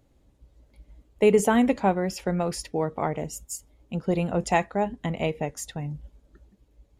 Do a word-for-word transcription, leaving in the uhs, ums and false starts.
They designed the covers for most Warp artists, including Autechre and Aphex Twin.